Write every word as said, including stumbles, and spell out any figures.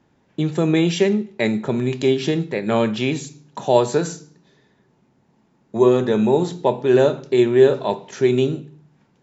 Information and communication technologies courses were the most popular area of training